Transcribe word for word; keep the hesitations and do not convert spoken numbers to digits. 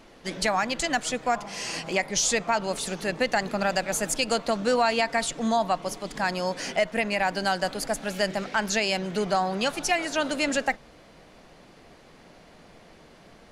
Działanie, czy na przykład, jak już padło wśród pytań Konrada Piaseckiego, to była jakaś umowa po spotkaniu premiera Donalda Tuska z prezydentem Andrzejem Dudą. Nieoficjalnie z rządu wiem, że tak